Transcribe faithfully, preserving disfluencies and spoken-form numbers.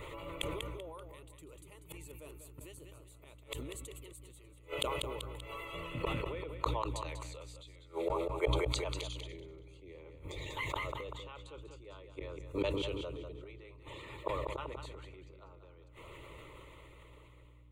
To learn more and to attend these events, visit us at Thomistic Institute dot org. By way of context as to what we're going to attempt to do here, uh, the chapter that T I here mentioned that we've been reading, or are planning to read,